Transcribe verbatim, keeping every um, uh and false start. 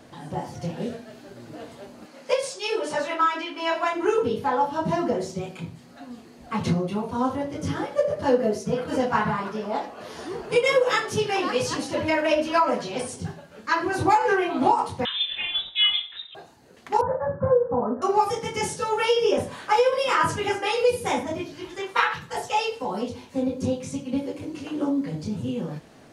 her birthday. This news has reminded me of when Ruby fell off her pogo stick. I told your father at the time that the pogo stick was a bad idea. You know, Auntie Mavis used to be a radiologist and was wondering what... Was it the screw point or was it the distal radius? I only asked because Mavis says that if it was in fact the scaphoid, then it takes significantly longer to heal.